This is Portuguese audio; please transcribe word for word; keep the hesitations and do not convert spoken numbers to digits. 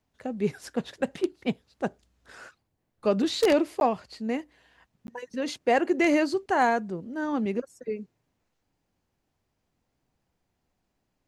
Cabeça, que eu acho que da pimenta. Por causa do cheiro forte, né? Mas eu espero que dê resultado. Não, amiga, eu sei.